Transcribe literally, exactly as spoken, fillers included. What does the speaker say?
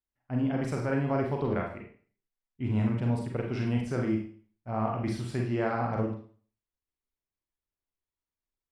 ani aby sa zverejňovali fotografie ich nehnuteľnosti, pretože nechceli, aby susedia